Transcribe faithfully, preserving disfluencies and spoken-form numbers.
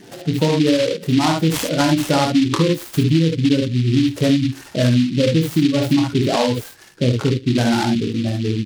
Bevor wir thematisch reinstarten, kurz zu dir, wie Leute, die dich nicht kennen. Ähm, wer bist du, was macht dich aus? Wer kurz die deine Einblick in dein Leben?